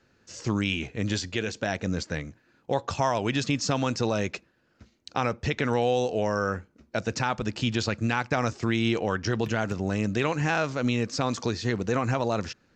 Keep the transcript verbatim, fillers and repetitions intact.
three and just get us back in this thing. Or Carl, we just need someone to like on a pick and roll or at the top of the key, just like knock down a three or dribble drive to the lane. They don't have, I mean, it sounds cliche, but they don't have a lot of